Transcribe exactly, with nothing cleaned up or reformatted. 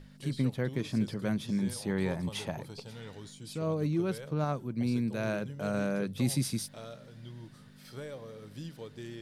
keeping Turkish intervention in Syria in check. So a U S pullout would mean that uh, G C C